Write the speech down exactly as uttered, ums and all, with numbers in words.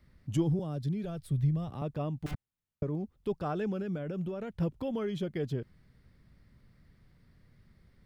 જો હું આજની રાત સુધીમાં આ કામ પૂર્ણ કરું તો કાલે મને મેડમ દ્વારા ઠપકો મળી શકે છે.